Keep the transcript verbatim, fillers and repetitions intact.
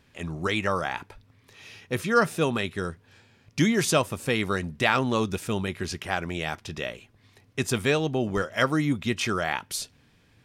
and rate our app. If you're a filmmaker, do yourself a favor and download the Filmmakers Academy app today. It's available wherever you get your apps.